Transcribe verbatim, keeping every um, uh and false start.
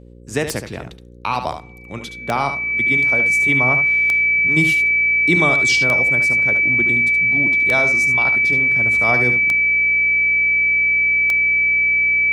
selbsterklärend. Aber, und da beginnt halt das Thema, nicht immer ist schnelle Aufmerksamkeit unbedingt gut. Ja, es ist Marketing, keine Frage.